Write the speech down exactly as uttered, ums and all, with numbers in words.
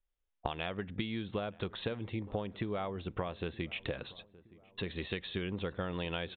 On average, B U's lab took seventeen point two hours to process each test. sixty-six students are currently in isolation.